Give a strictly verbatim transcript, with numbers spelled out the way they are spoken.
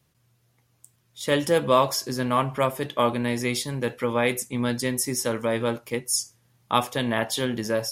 Shelterbox is a non-profit organization that provides emergency survival kits after natural disasters.